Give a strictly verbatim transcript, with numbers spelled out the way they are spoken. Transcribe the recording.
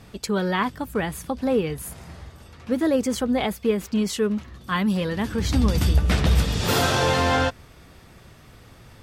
to a lack of rest for players. With the latest from the S B S Newsroom, I'm Helena Krishnamurthy.